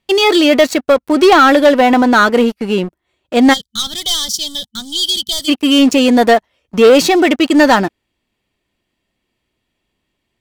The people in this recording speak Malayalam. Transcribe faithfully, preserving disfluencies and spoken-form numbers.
സീനിയർ ലീഡർഷിപ്പ് പുതിയ ആളുകൾ വേണമെന്ന് ആഗ്രഹിക്കുകയും എന്നാൽ അവരുടെ ആശയങ്ങൾ അംഗീകരിക്കാതിരിക്കുകയും ചെയ്യുന്നത് ദേഷ്യം പിടിപ്പിക്കുന്നതാണ്.